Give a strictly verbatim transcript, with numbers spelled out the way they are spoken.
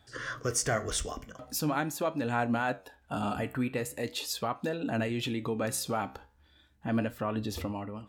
Let's start with Swapnil. So I'm Swapnil Harmath. Uh, I tweet as H Swapnil and I usually go by Swap. I'm an nephrologist from Ottawa.